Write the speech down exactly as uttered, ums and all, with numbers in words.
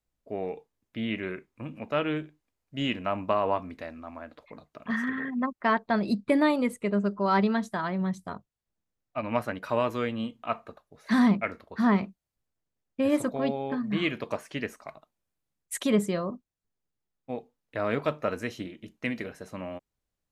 こうビールん小樽ビールナンバーワンみたいな名前のところだったんあですけど、ー、なんかあったの。行ってないんですけど、そこはありました、ありました。あのまさに川沿いにあったとこっすはい。あるとこっすよ。はい。えー、そそこ行ったこビーんだ。ルとか好きですか？好きですよ。お、いや、よかったらぜひ行ってみてください。その